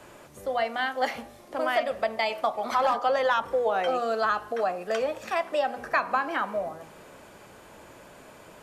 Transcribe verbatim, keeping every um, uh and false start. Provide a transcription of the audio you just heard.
สวยมากเลยเพิ่งสะดุดบันไดตกลงมาเราก็เลยลาป่วยเออลาป่วยเลยแค่เตรียมแล้วก็กลับบ้านไม่หาหมอ